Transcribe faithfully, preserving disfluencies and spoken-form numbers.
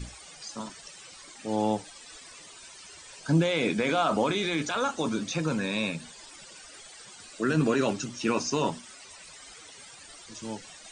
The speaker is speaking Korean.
그래서 뭐 근데 내가 머리를 잘랐거든 최근에. 원래는 머리가 엄청 길었어. 그래서